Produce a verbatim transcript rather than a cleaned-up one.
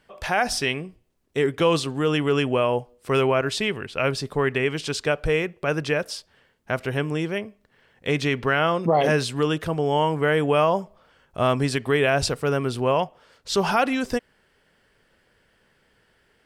Passing, it goes really, really well for the wide receivers. Obviously, Corey Davis just got paid by the Jets after him leaving. A J. Brown right. has really come along very well. Um, he's a great asset for them as well. So how do you think